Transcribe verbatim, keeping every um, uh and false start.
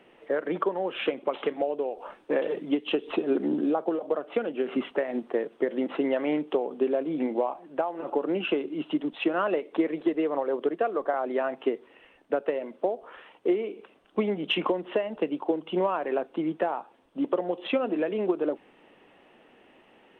eh, riconosce in qualche modo eh, gli eccezio- la collaborazione già esistente per l'insegnamento della lingua, dà una cornice istituzionale che richiedevano le autorità locali anche da tempo, e quindi ci consente di continuare l'attività di promozione della lingua e della